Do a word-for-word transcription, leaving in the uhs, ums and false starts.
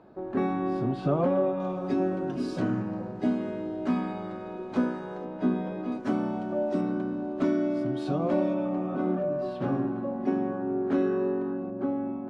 Some saw the sun, some saw the smoke.